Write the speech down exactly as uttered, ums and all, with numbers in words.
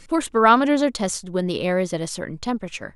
Force barometers are tested when the air is at a certain temperature.